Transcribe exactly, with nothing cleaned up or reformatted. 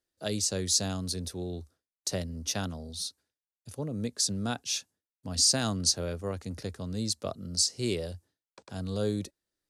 A S O sounds into all ten channels. If I want to mix and match my sounds, however, I can click on these buttons here and load